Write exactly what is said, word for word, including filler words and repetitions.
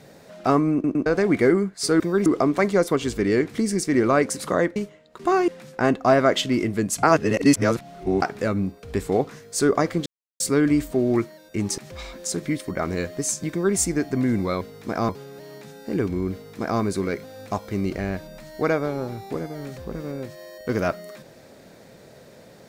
Um, uh, there we go. So, really, um, thank you guys for watching this video. Please give this video a like, subscribe, goodbye. And I have actually invincible um before, so I can just slowly fall into. Oh, it's so beautiful down here. This you can really see the the moon well. My arm. Hello, moon. My arm is all like up in the air. Whatever, whatever, whatever. Look at that.